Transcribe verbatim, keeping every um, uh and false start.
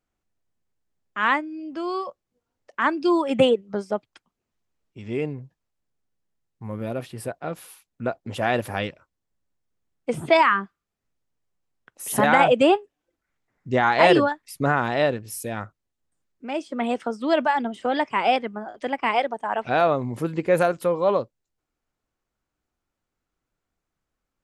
عنده عنده ايدين بالظبط. ايدين وما بيعرفش يسقف؟ لا مش عارف الحقيقة. الساعة مش عندها الساعة؟ ايدين؟ دي عقارب، ايوه اسمها عقارب الساعة. ماشي، ما هي فزورة بقى، انا مش هقول لك عقارب، انا قلت لك عقارب هتعرفها. ايوه المفروض دي كده سألت سؤال غلط.